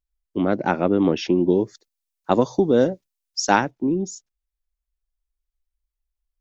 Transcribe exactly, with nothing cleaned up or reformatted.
اومد عقب ماشین گفت هوا خوبه؟ سرد نیست؟